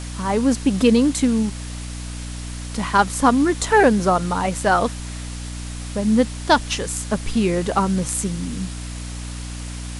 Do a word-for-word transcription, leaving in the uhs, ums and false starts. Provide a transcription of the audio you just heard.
I was beginning to... to have some returns on myself, when the Duchess appeared on the scene.